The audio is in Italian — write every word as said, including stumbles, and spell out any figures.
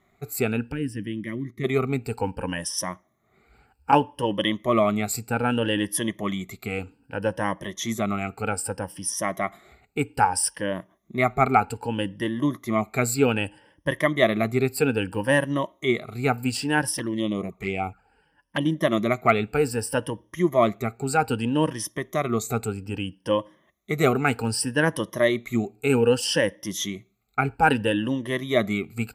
democrazia nel paese venga ulteriormente compromessa. A ottobre in Polonia si terranno le elezioni politiche, la data precisa non è ancora stata fissata e Tusk ne ha parlato come dell'ultima occasione per cambiare la direzione del governo e riavvicinarsi all'Unione Europea, all'interno della quale il paese è stato più volte accusato di non rispettare lo Stato di diritto ed è ormai considerato tra i più euroscettici, al pari dell'Ungheria di Viktor